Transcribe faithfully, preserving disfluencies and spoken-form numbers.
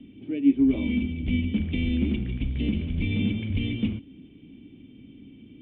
Ready to roll.